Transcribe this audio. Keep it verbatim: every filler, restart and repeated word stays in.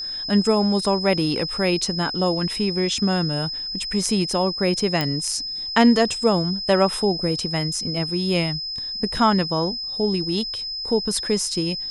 and Rome was already a prey to that low and feverish murmur which precedes all great events. And at Rome there are four great events in every year: the Carnival, Holy Week, Corpus Christi,